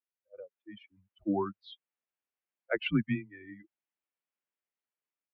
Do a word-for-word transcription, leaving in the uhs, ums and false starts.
adaptation towards actually being a